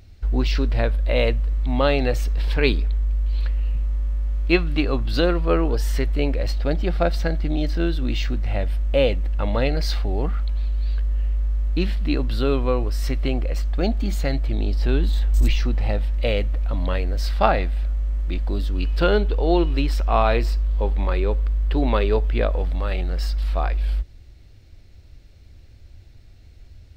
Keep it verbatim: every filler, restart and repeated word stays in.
we should have add minus three. If the observer was sitting as twenty-five centimeters, we should have add a minus four. If the observer was sitting as twenty centimeters, we should have add a minus five, because we turned all these eyes of myop to myopia of minus five.